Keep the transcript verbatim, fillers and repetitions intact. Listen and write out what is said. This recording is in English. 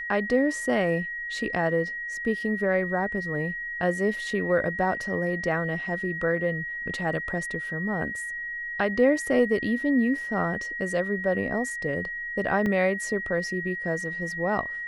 I dare say," she added, speaking very rapidly, as if she were about to lay down a heavy burden which had oppressed her for months, "I dare say that even you thought, as everybody else did, that I married Sir Percy because of his wealth.